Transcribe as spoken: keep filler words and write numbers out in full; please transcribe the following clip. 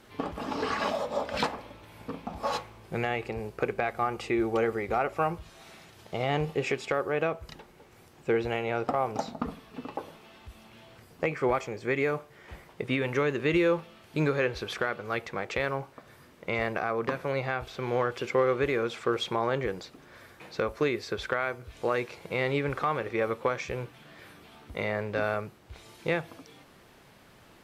And now you can put it back onto whatever you got it from, and it should start right up if there isn't any other problems. Thank you for watching this video. If you enjoyed the video, you can go ahead and subscribe and like to my channel, and I will definitely have some more tutorial videos for small engines. So please subscribe, like, and even comment if you have a question. And um, yeah.